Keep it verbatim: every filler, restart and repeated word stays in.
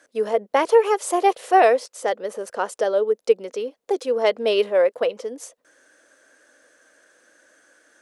You had better have said at first, said Missus Costello with dignity, that you had made her acquaintance.